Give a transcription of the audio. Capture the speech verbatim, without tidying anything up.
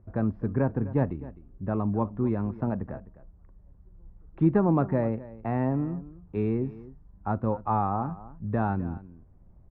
akan segera terjadi dalam waktu yang sangat dekat. Kita memakai am, is, atau are, dan